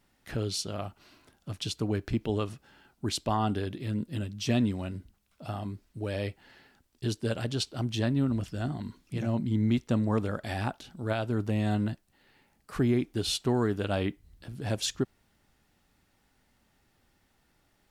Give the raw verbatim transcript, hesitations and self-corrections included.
because uh, of just the way people have responded in, in a genuine um, way, is that I just, I'm genuine with them. You yeah. know, you meet them where they're at rather than create this story that I have, have scripted.